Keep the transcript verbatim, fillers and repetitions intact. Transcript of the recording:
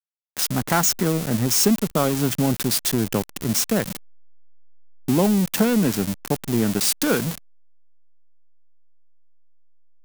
MacAskill and his sympathizers want us to adopt instead. Long-termism, properly understood,